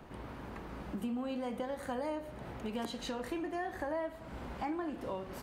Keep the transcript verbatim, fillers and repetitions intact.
דימוי לדרך הלב, בגלל שכשהולכים בדרך הלב אין מה לטעות.